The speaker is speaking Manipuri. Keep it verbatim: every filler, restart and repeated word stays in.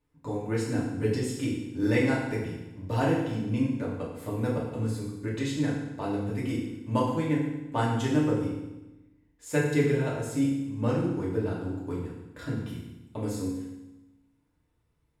ꯀꯣꯡꯒ꯭ꯔꯦꯁꯅ ꯕ꯭ꯔꯤꯇꯤꯁꯀꯤ ꯂꯩꯉꯥꯛꯇꯒꯤ ꯚꯥꯔꯠꯀꯤ ꯅꯤꯡꯇꯝꯕ ꯐꯪꯅꯕ ꯑꯃꯁꯨꯡ ꯕ꯭ꯔꯤꯇꯤꯁꯅ ꯄꯥꯜꯂꯝꯕꯗꯒꯤ ꯃꯈꯣꯏꯅ ꯄꯥꯟꯖꯅꯕꯒꯤ ꯁꯇ꯭ꯌꯒ꯭ꯔꯍ ꯑꯁꯤ ꯃꯔꯨꯑꯣꯏꯕ ꯂꯥꯜꯂꯣꯡ ꯑꯣꯏꯅ ꯈꯟꯈꯤ ꯑꯃꯁꯨꯡ